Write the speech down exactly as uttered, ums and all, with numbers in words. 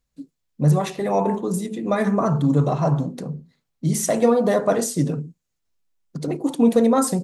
Mas eu acho que ele é uma obra, inclusive, mais madura, barra adulta. E segue uma ideia parecida. Eu também curto muito animação,